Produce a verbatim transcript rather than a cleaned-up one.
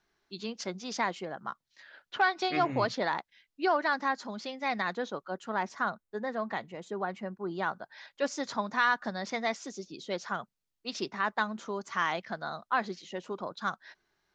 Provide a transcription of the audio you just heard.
已经沉寂下去了嘛，突然间又火起来，又让他重新再拿这首歌出来唱的那种感觉是完全不一样的。就是从他可能现在四十几岁唱，比起他当初才可能二十几岁出头唱，